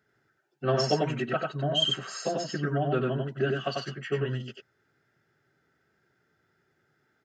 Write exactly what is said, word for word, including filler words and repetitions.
L'ensemble du département souffre sensiblement d'un manque d'infrastructures médicales.